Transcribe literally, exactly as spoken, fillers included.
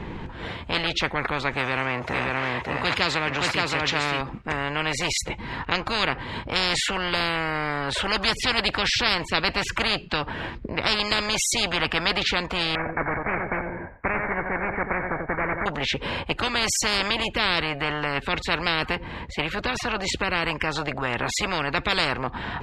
E lì c'è qualcosa che è veramente, veramente... In quel caso la giustizia, caso la giustizia eh, non esiste. Ancora, eh, sul, sull'obiezione di coscienza avete scritto: è inammissibile che medici anti-abortisti prestino servizio presso ospedali pubblici. È come se militari delle forze armate si rifiutassero di sparare in caso di guerra. Simone, da Palermo.